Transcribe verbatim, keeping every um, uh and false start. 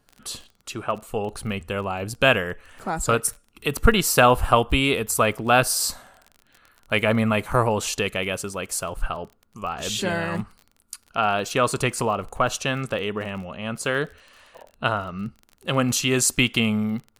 to help folks make their lives better. Classic. So it's it's pretty self-helpy. It's like less like I mean like her whole shtick I guess is like self-help vibes. Sure. You know? Uh, she also takes a lot of questions that Abraham will answer. Um, and when she is speaking,